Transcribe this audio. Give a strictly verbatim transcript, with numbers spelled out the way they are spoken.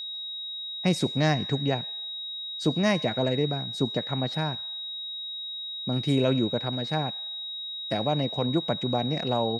ให้สุขง่ายทุกข์ยากสุขง่ายจากอะไรได้บ้างสุขจากธรรมชาติบางทีเราอยู่กับธรรมชาติแต่ว่าในคนยุคปัจจุบันเนี่ยเรา